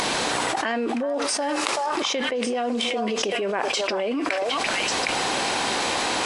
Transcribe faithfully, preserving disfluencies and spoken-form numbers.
Um, water should be the only thing you give your rat to drink.